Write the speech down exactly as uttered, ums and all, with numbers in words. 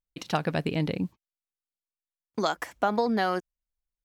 to talk about the ending. Look, Bumble knows